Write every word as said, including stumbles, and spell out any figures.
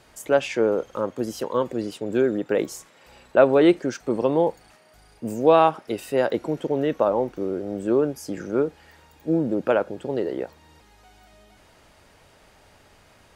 slash euh, un position un, position deux, replace. Là, vous voyez que je peux vraiment voir et faire et contourner par exemple une zone si je veux, ou ne pas la contourner d'ailleurs.